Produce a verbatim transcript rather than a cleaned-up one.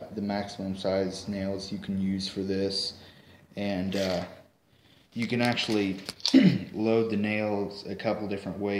the maximum size nails you can use for this, and uh, you can actually load the nails a couple different ways.